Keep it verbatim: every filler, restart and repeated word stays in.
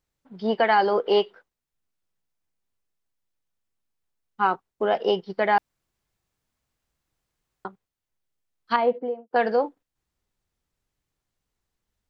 घी का डालो एक। हाँ पूरा एक घी का डालो। हाई फ्लेम कर दो।